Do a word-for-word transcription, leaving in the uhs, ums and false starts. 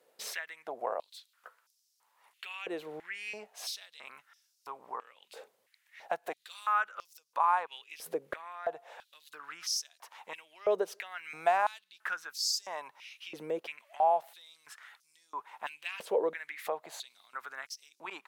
resetting the world. God is resetting the world. That the God of the Bible is the God of the reset. In a world that's gone mad because of sin, he's making all things new. And that's what we're going to be focusing on over the next eight weeks.